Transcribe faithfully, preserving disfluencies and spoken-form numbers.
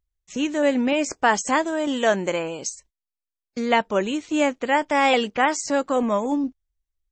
el mes pasado en Londres. La policía trata el caso como un